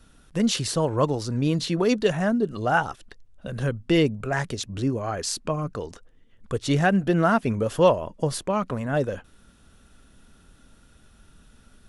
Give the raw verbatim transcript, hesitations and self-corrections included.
Then she saw Ruggles and me, and she waved her hand and laughed, and her big blackish blue eyes sparkled. But she hadn't been laughing before, or sparkling either.